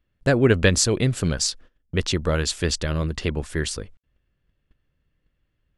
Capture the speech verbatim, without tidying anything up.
That would have been so infamous. Mitya brought his fist down on the table fiercely.